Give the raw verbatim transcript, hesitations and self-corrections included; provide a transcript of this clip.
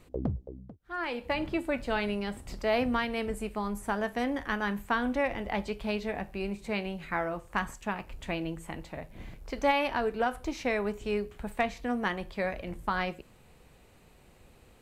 Hi, thank you for joining us today. My name is Yvonne Sullivan and I'm founder and educator of Beauty Training Harrow Fast Track Training Centre. Today I would love to share with you professional manicure in five